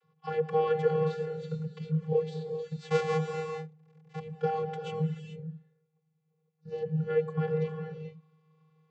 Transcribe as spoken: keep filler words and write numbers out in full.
I apologize for the deep voice. He bowed to her. Then, very quietly,